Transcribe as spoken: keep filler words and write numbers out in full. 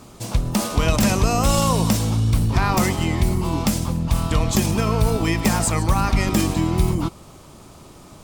Well, hello, how are you? Don't you know we've got some rockin' to do?